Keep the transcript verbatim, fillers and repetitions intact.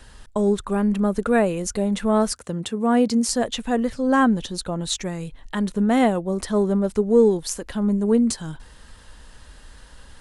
Old Grandmother Grey is going to ask them to ride in search of her little lamb that has gone astray, and the mayor will tell them of the wolves that come in the winter.